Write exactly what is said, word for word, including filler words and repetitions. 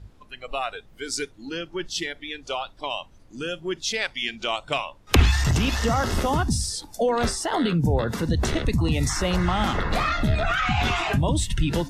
Something about it. Visit live with champion dot com. live with champion dot com. Deep dark thoughts or a sounding board for the typically insane mom? Most people